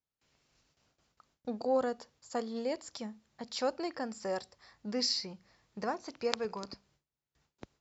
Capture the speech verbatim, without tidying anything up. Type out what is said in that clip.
город солилецке отчетный концерт дыши двадцать первый год